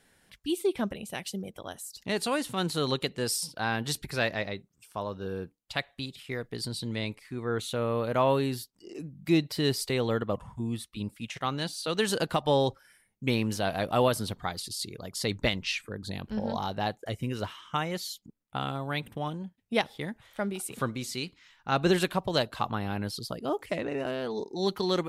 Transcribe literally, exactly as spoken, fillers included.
B C companies actually made the list. And it's always fun to look at this uh, just because I, I, I follow the tech beat here at Business in Vancouver. So it always good to stay alert about who's being featured on this. So there's a couple names I, I wasn't surprised to see, like say Bench, for example. Mm-hmm. Uh, that I think is the highest uh, ranked one. Yeah, here from B C. From B C, uh, but there's a couple that caught my eye, and it's just like, okay, maybe I look a little